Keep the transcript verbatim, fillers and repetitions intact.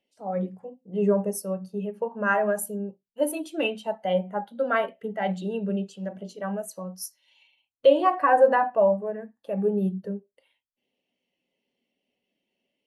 histórico de João Pessoa que reformaram, assim, recentemente até. Tá tudo mais pintadinho, bonitinho, dá pra tirar umas fotos. Tem a Casa da Pólvora, que é bonito.